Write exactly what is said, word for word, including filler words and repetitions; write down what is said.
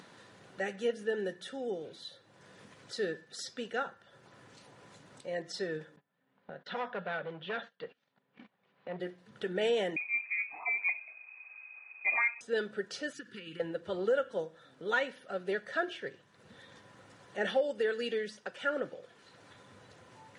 that gives them the tools to speak up and to uh, talk about injustice and to demand them participate in the political life of their country and hold their leaders accountable.